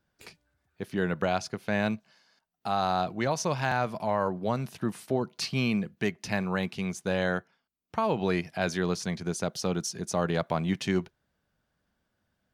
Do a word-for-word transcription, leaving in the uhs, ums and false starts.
if you're a Nebraska fan. Uh, we also have our one through fourteen Big Ten rankings there. Probably as you're listening to this episode, it's it's already up on YouTube.